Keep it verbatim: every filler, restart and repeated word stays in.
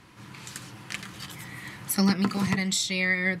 So let me go ahead and share